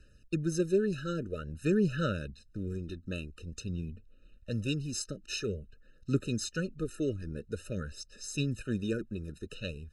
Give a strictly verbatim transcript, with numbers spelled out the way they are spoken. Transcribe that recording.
"It was a very hard one, very hard," the wounded man continued, and then he stopped short, looking straight before him at the forest, seen through the opening of the cave.